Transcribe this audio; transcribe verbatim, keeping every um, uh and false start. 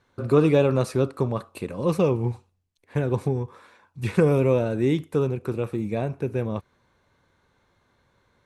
Gótica era una ciudad como asquerosa, po. Era como lleno de drogadictos, de narcotraficantes, de